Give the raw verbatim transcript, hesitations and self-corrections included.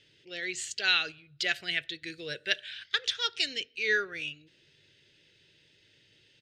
Larry's style, you definitely have to Google it. But I'm talking the earring.